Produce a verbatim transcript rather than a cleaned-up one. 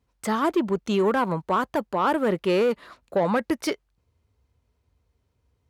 ஜாதி புத்தியோட அவன் பார்த்த பார்வை இருக்கே, கொமட்டுச்சு.